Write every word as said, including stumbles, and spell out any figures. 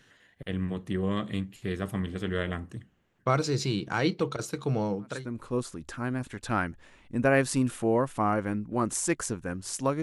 el motivo en que esa familia salió adelante. Parce, sí, ahí tocaste como... Watch them closely time after time, in that I have seen four, five, and once six of them sluggish